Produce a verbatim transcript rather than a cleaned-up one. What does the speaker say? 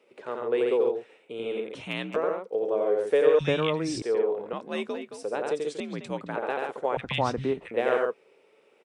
become legal in Canberra, although federally, federally it's still not legal. So that's interesting. We talk about that for quite a bit. And our